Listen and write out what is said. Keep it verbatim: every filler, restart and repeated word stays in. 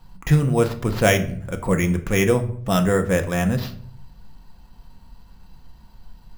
Tune was Poseidon, according to Plato, founder of Atlantis.